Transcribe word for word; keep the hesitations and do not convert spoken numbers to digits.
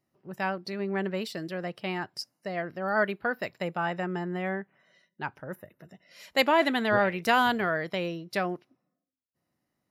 without doing renovations, or they can't. They're they're already perfect. They buy them and they're not perfect, but they, they buy them and they're right. already done, or they don't